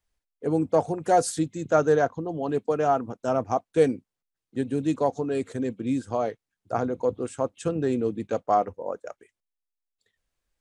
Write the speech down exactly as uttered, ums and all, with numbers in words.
এবং তখনকার স্মৃতি তাদের এখনো মনে পড়ে। আর তারা ভাবতেন যে যদি কখনো এখানে ব্রিজ হয় তাহলে কত স্বচ্ছন্দে এই নদীটা পার হওয়া যাবে।